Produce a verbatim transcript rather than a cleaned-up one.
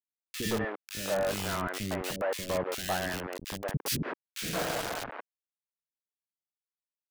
Shoot in, uh, now I'm saying the place of all the fire enemies.